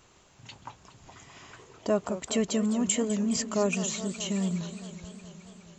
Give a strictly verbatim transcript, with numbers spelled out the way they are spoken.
так как тетя мучила не скажешь случайно